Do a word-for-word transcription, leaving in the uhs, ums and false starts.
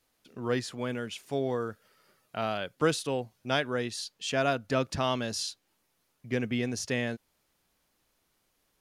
race winners for uh, Bristol night race. Shout out Doug Thomas, going to be in the stands.